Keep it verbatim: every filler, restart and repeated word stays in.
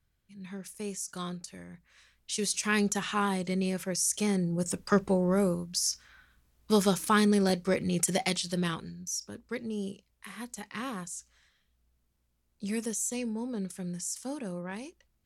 and her face gaunter. She was trying to hide any of her skin with the purple robes. Vulva finally led Brittany to the edge of the mountains, but Brittany had to ask, "You're the same woman from this photo, right?"